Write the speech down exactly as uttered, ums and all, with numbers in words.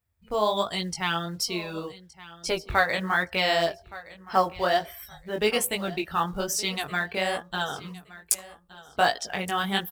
people in town to take part in market, help with. The biggest thing would be composting at market. Um, but I know a handful